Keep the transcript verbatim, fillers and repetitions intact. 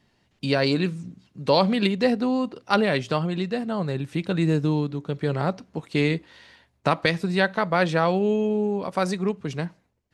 E aí ele dorme líder do... Aliás, dorme líder não, né? Ele fica líder do, do campeonato porque tá perto de acabar já o... a fase grupos, né?